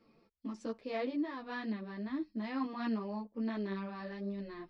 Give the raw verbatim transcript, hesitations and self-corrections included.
Musoke yalina abaana bana naye omwana owookuna n'alwala nnyo n'afa.